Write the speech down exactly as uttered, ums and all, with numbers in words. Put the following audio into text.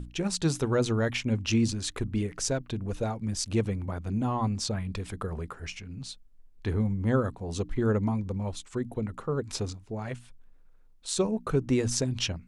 Just as the resurrection of Jesus could be accepted without misgiving by the non-scientific early Christians, to whom miracles appeared among the most frequent occurrences of life, so could the ascension,